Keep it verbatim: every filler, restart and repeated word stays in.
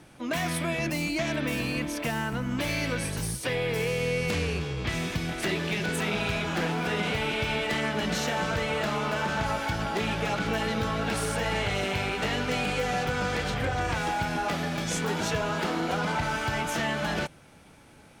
Mess with the enemy, it's kinda needless to say. Take a deep breath in and then shout it all out. We got plenty more to say than the average crowd. Switch on the lights and then